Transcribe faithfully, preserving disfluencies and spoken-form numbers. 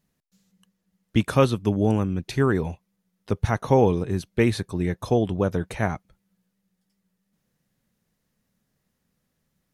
Because of the woolen material, the pakol is basically a cold weather cap.